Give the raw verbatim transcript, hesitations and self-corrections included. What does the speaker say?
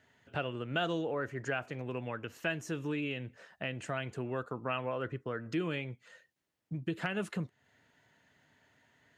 pedal to the metal, or if you're drafting a little more defensively and and trying to work around what other people are doing, be kind of comp-